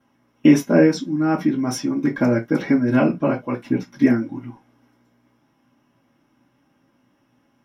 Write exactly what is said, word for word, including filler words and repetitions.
Esta es una afirmación de carácter general para cualquier triángulo.